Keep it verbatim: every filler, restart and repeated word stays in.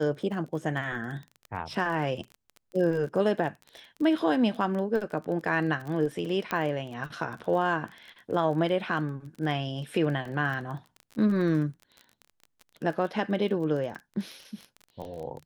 อพี่ทำโฆษณา ครับ ใช่ เออ ก็เลยแบบไม่ค่อยมีความรู้เกี่ยวกับวงการหนังหรือซีรีส์ไทย อะไรอย่างเงี้ยค่ะ เพราะว่าเราไม่ได้ทำในฟีลนั้นมาเนาะ อืม แล้วก็แทบไม่ได้ดูเลยอะ โอ้